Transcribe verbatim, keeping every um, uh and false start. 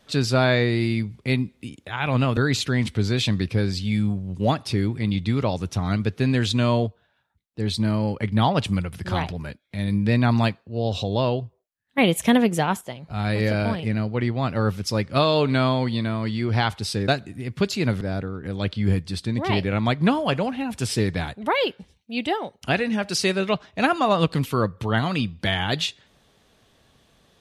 As I, and I don't know, very strange position because you want to and you do it all the time, but then there's no, there's no acknowledgement of the compliment. Right. And then I'm like, well, hello. Right. It's kind of exhausting. I, uh, you know, what do you want? Or if it's like, oh no, you know, you have to say that, it puts you in a that, or like you had just indicated. Right. I'm like, no, I don't have to say that. Right. You don't. I didn't have to say that at all. And I'm not looking for a brownie badge.